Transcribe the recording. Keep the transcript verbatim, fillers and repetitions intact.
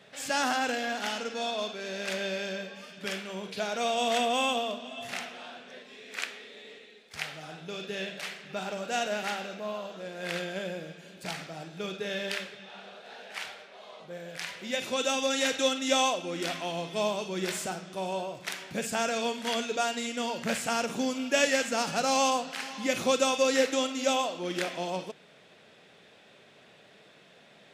سحر ارباب به نوکرا خبر بدید، تولد برادر ارباب، تولد یه خدا و یه دنیا و یه آقا و یه سقا، پسر ام البنین و پسر خونده زهرا. یه خدا و یه دنیا و یه آقا